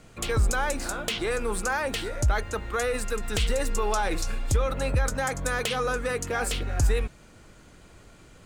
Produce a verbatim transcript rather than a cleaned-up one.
Знаешь, yeah, ну знаешь, так-то проездом ты здесь бываешь. Черный горняк на голове каска.